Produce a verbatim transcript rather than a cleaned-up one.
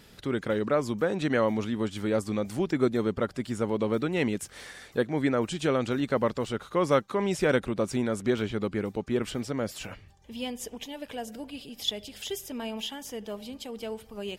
który krajobrazu będzie miała możliwość wyjazdu na dwutygodniowe praktyki zawodowe do Niemiec. Jak mówi nauczyciel Angelika Bartoszek-Kozak, komisja rekrutacyjna zbierze się dopiero po pierwszym semestrze. Więc uczniowie klas drugich i trzecich wszyscy mają szansę do wzięcia udziału w projekcie.